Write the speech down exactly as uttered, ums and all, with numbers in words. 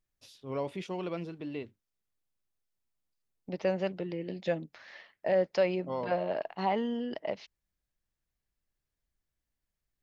بس ولو في شغل بنزل بالليل. بتنزل بالليل الجيم؟ آه طيب، اه. آه، هل